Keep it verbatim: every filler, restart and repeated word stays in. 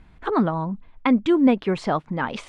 Come along, and do make yourself nice.